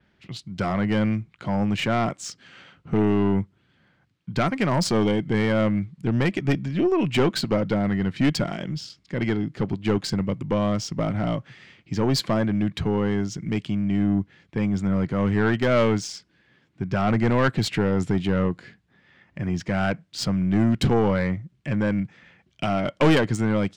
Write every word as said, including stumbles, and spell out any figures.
just Donegan calling the shots. Who Donegan also they they um they're making they, they do little jokes about Donegan a few times. Got to get a couple jokes in about the boss, about how he's always finding new toys and making new things, and they're like, oh, here he goes, the Donegan Orchestra, as they joke, and he's got some new toy, and then uh, oh yeah, because then they're like,